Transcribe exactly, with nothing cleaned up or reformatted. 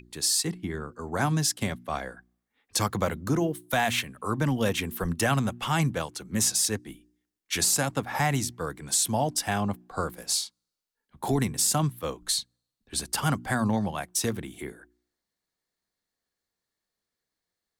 to sit here around this campfire and talk about a good old-fashioned urban legend from down in the Pine Belt of Mississippi, just south of Hattiesburg in the small town of Purvis. According to some folks, there's a ton of paranormal activity here.